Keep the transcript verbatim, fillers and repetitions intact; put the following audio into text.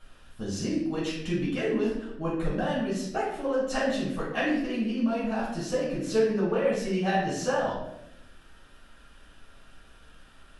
Physique, which to begin with would command respectful attention for anything he might have to say concerning the wares he had to sell.